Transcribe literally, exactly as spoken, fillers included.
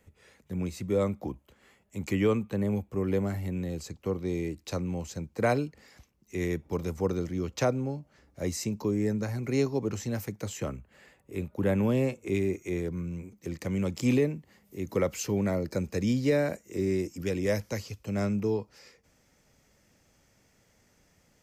del municipio de Ancud. En Quellón tenemos problemas en el sector de Chadmo Central, eh, por desborde del río Chadmo. Hay cinco viviendas en riesgo, pero sin afectación. En Curanué, eh, eh, el camino a Quilen, eh, colapsó una alcantarilla eh, y Vialidad está gestionando